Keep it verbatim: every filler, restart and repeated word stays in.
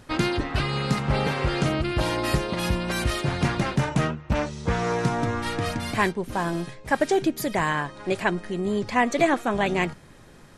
ท่านผู้ฟังข้าพเจ้าทิพย์สุดาในค่ำคืนนี้ท่านจะได้รับฟังรายงาน